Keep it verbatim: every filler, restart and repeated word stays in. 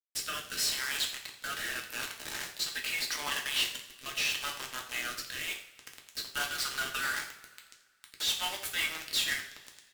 start the series, we did not have that. So the case draw animation much level not made out today. So that is another small thing to